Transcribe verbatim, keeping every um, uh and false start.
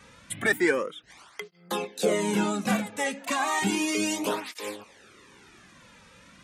precios. Quiero darte cariño.